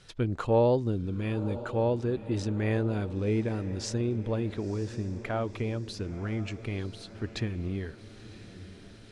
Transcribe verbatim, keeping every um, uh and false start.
It's been called, and the man that called it is a man I've laid on the same blanket with in cow camps and ranger camps for ten years.